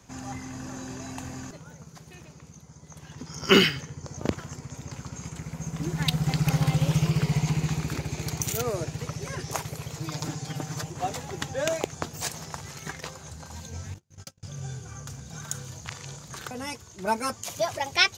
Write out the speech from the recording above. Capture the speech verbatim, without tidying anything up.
Naik berangkat. Yuk berangkat.